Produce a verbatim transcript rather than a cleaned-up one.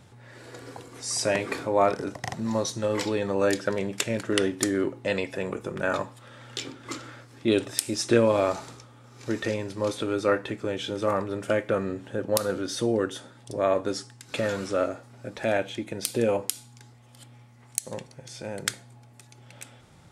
sank a lot, most notably in the legs. I mean, you can't really do anything with him now. He, he still uh, retains most of his articulation in his arms. In fact, on one of his swords, while this cannon's uh, attached, he can still, oh, I said,